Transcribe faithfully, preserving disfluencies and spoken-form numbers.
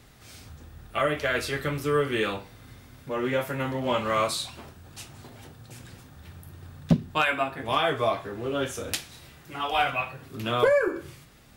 Alright guys, here comes the reveal. What do we got for number one, Ross? Weyerbacher. Weyerbacher, what did I say? Not Weyerbacher. No. Woo!